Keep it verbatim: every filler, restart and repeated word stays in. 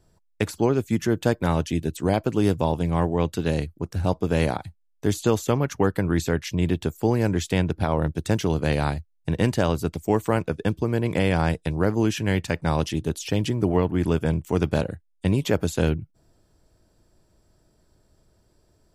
Explore the future of technology that's rapidly evolving our world today with the help of A I. There's still so much work and research needed to fully understand the power and potential of A I, and Intel is at the forefront of implementing A I and revolutionary technology that's changing the world we live in for the better. In each episode,